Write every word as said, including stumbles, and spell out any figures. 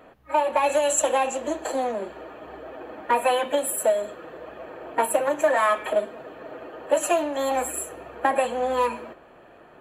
Na verdade, eu ia chegar de biquíni. Mas aí eu pensei, vai ser muito lacre. Deixa eu ir menos moderninha.